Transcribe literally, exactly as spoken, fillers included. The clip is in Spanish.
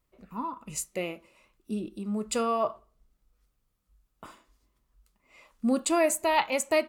¿no? Este, y, y mucho, mucho esta, esta